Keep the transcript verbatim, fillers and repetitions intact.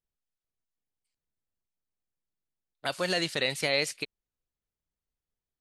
Ah, pues la diferencia es que